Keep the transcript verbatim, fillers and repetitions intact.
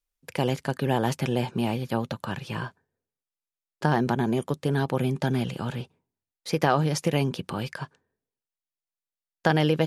Pitkäletkä kyläläisten lehmiä ja joutokarjaa. Taaempana nilkutti naapurin Taneliori. Sitä ohjasti renkipoika. Taneli